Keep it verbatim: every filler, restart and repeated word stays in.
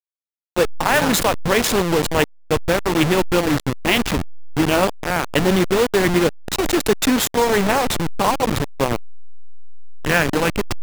But I always thought Graceland was like the Beverly Hillbillies mansion, you know? Yeah. And then you go there and you go, this is just a two-story house with columns in front of it. Yeah, you're like, it's